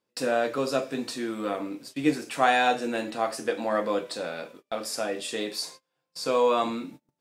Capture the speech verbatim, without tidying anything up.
It uh, goes up into, um, it begins with triads and then talks a bit more about uh, outside shapes. So um,